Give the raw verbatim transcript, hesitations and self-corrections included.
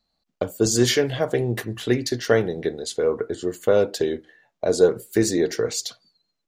A physician having completed training in this field is referred to as a physiatrist.